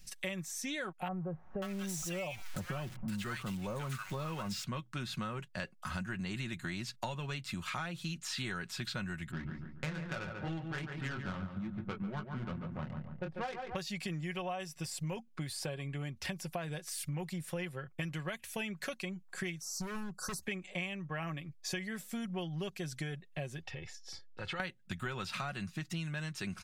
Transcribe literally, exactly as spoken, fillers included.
and sear on the same on the grill. Same That's right. You That's go right. from low and slow on smoke boost mode at one hundred eighty degrees all the way to high heat sear at six hundred degrees. And it's got a full rate sear zone so you can put more food on the flame. That's right. Plus you can utilize the smoke boost setting to intensify that smoky flavor. And direct flame cooking creates searing, crisping, and browning. So your food will look as good as it tastes. That's right. The grill is hot in fifteen minutes and